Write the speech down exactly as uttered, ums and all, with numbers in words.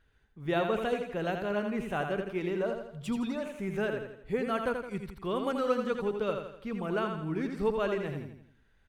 व्यावसायिक कलाकारांनी सादर केलेलं ज्युलियस सीझर हे नाटक इतकं मनोरंजक होतं की मला मुळीच झोप आली नाही.